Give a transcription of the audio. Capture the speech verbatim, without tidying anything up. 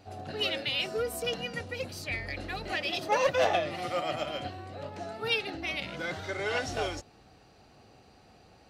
Wait a minute, who's taking the picture? Nobody. Wait a minute. The cruises.